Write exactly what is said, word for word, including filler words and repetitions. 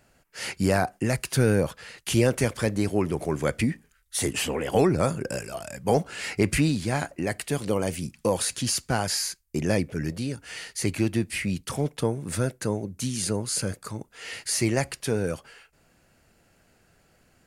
Il y a l'acteur qui interprète des rôles, donc on le voit plus. Ce sont les rôles, hein. Bon. Et puis, il y a l'acteur dans la vie. Or, ce qui se passe, et là, il peut le dire, c'est que depuis trente ans, vingt ans, dix ans, cinq ans, c'est l'acteur